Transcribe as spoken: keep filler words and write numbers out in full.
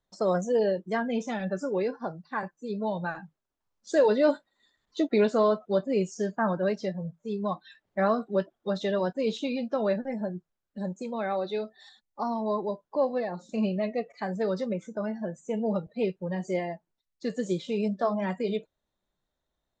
说我是比较内向人，可是我又很怕寂寞嘛，所以我就就比如说我自己吃饭，我都会觉得很寂寞，然后我我觉得我自己去运动，我也会很很寂寞，然后我就哦，我我过不了心里那个坎，所以我就每次都会很羡慕、很佩服那些就自己去运动啊，自己去